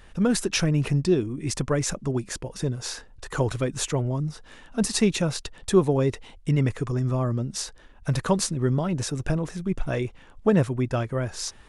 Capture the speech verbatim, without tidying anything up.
The most that training can do is to brace up the weak spots in us, to cultivate the strong ones, and to teach us to avoid inimical environments, and to constantly remind us of the penalties we pay whenever we digress.